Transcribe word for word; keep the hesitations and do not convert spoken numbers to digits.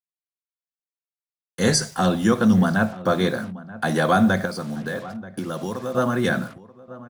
És al lloc anomenat Peguera, a llevant de Casa Mundet i la Borda de Mariana.